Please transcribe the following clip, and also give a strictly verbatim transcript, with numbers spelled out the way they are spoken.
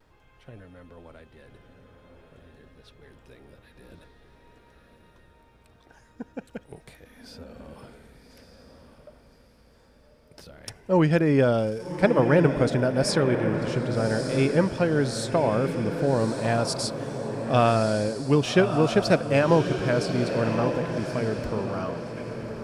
I'm trying to remember what I did. When I did this weird thing that I did. Okay, so... Sorry. Oh, we had a uh, kind of a random question, not necessarily to do with the ship designer. A Empire's Star from the forum asks, uh, will, ship, will ships have ammo capacities or an amount that can be fired per round?